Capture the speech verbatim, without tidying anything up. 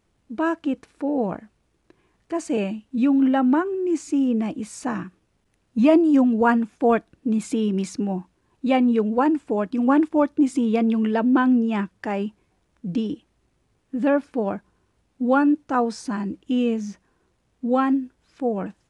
Bakit four? Kasi yung lamang ni C na isa, yan yung one-fourth ni C mismo. Yan yung one-fourth. Yung one-fourth ni C, yan yung lamang niya kay D. Therefore, one thousand is one-fourth